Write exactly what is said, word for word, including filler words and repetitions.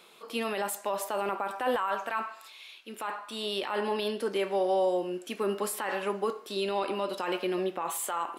me la sposta da una parte all'altra, infatti al momento devo tipo impostare il robottino in modo tale che non mi passa